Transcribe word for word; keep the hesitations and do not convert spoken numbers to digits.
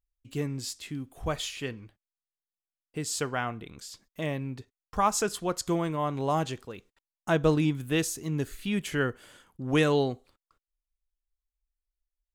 begins to question his surroundings and process what's going on logically. I believe this in the future will